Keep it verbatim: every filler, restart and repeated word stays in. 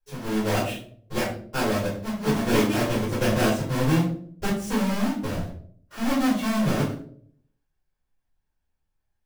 to rewatch. Yeah, I love it. It's great. I think it's a fantastic movie. But Samantha, how did you look?